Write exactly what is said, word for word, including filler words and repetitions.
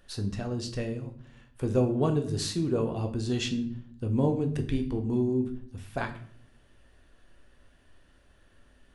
Centella's tale, for though one of the pseudo-opposition, the moment the people move, the fact